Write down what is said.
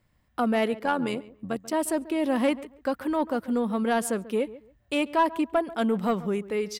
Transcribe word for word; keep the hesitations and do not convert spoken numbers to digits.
अमेरिकामे बच्चासभकेँ रहैत कखनो कखनो हमरासभकेँ एकाकीपन अनुभव होइत अछि।